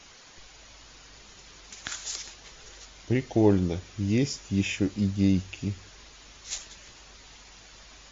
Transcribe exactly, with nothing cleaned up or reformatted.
Прикольно, есть еще идейки?